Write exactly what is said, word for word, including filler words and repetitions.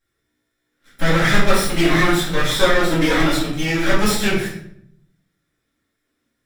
Father, help us to be honest with ourselves and be honest with you. Help us to